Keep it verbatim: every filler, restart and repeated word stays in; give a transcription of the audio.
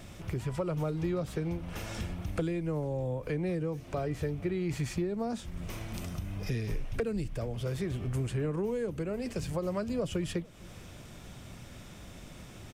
que se fue a las Maldivas en pleno enero, país en crisis y demás. Eh, peronista, vamos a decir, un señor Rubeo, peronista, se fue a las Maldivas, hoy se